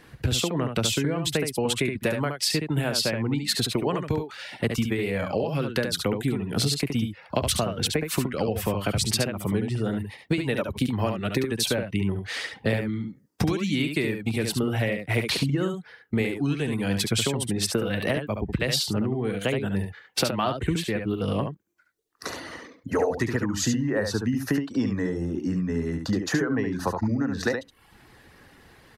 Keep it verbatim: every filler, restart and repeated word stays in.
personer, der søger om statsborgerskab i Danmark til den her ceremoni, skal skrive under på, at de vil overholde dansk lovgivning, og så skal de optræde respektfuldt over for repræsentanter for myndighederne ved netop at give dem hånden, og det er jo lidt svært lige nu. Um, Burde I ikke, Michael Smed, have, have clearet med Udlændinge- og Integrationsministeriet, at alt var på plads, når nu reglerne så meget pludselig er blevet lavet om? Jo, det kan du sige. Altså, vi fik en, en direktørmail fra Kommunernes Land,